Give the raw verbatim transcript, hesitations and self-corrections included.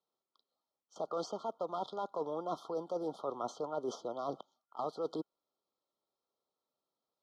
Se aconseja tomarla como una fuente de información adicional a otro tipo